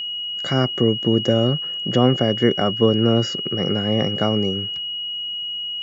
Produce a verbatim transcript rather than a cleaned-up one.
Ka Perumal John Frederick Adolphus Mcnair and Gao Ning